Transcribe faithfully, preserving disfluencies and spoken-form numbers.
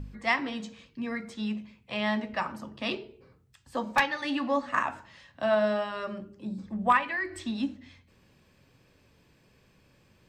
damage in your teeth and gums, okay? So finally, you will have um, wider teeth.